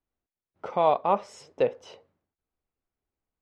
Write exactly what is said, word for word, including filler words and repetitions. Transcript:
Cá as duit?